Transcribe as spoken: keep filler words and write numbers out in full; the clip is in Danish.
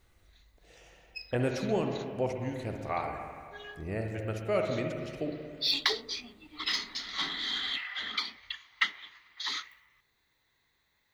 Er naturen vores nye katedral? Ja, hvis man spørger til menneskets tro.